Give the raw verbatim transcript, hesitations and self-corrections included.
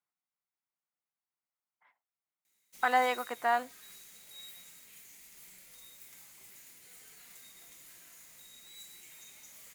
Hola Diego, ¿qué tal?